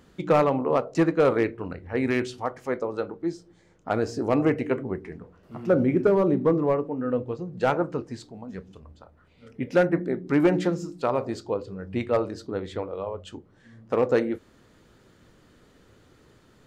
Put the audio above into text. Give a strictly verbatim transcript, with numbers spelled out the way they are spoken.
ఈ కాలంలో అత్యధిక రేట్లు ఉన్నాయి, high rates forty five thousand rupees అనేసి వన్ వే టికెట్కు పెట్టిండు. అట్లా మిగతా వాళ్ళు ఇబ్బందులు పడకుండా కోసం జాగ్రత్తలు తీసుకోమని చెప్తున్నాం సార్. ఇట్లాంటి ప్రివెన్షన్స్ చాలా తీసుకోవాల్సి ఉన్నాయి, టీకాలు తీసుకునే విషయంలో కావచ్చు. తర్వాత ఈ